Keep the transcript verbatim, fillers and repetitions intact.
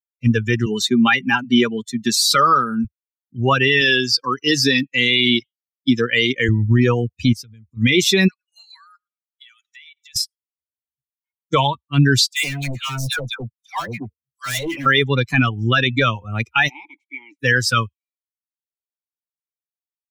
individuals who might not be able to discern what is or isn't a either a, a real piece of information, or you know they just don't understand the concept of target, right? And are able to kind of let it go. Like I had experience there, so